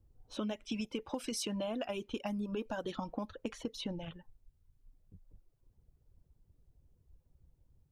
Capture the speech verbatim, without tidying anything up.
Son activité professionnelle a été animée par des rencontres exceptionnelles.